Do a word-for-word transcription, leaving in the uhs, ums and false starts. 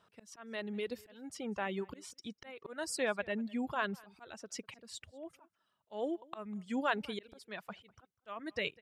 podcast sammen med Annemette Fallentin, der er jurist, i dag undersøger, hvordan juraen forholder sig til katastrofer, og om juraen kan hjælpe os med at forhindre dommedag.